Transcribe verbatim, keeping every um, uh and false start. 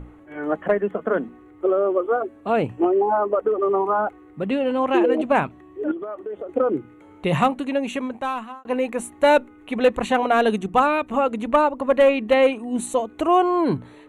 Matai tu Satron. Halo, Pak. Oi. Mana baduk nora. Baduk nora na jubab. Jubab tu Satron. Te hang tu kinang isyam mentah kani ke step ki boleh persyang mana lagi jubab ha ke jubab kepada dai usok trun